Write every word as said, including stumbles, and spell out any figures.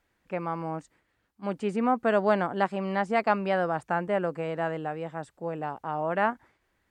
quemamos muchísimo, pero bueno, la gimnasia ha cambiado bastante a lo que era de la vieja escuela ahora.